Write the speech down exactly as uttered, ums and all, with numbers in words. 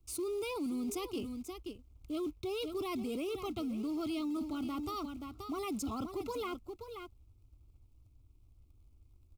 सुन्दै हुनुहुन्छ के एउटै कुरा धेरै पटक दोहोर्याउनु पर्दा त मलाई झर्को पो लाग्को पो लाग्छ।